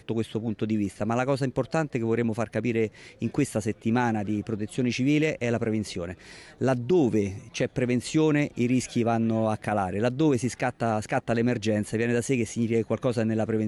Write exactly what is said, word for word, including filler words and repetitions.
questo punto di vista, ma la cosa importante che vorremmo far capire in questa settimana di protezione civile è la prevenzione. Laddove c'è prevenzione i rischi vanno a calare, laddove si scatta, scatta l'emergenza viene da sé che significa che qualcosa nella prevenzione